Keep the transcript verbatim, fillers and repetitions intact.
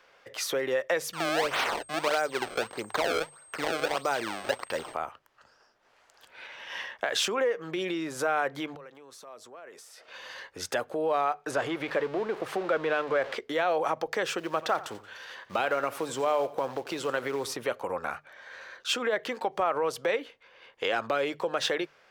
Kiswahili ya S B S, jina langu ni Franklin Mkao, tunaanza habari za kitaifa. Shule mbili za jimbo la New South Wales zitakuwa za hivi karibuni kufunga milango ya yao hapo kesho Jumatatu baada ya wanafunzi wao kuambukizwa na virusi vya corona. Shule ya Kinkopa Rose Bay ambayo iko mashariki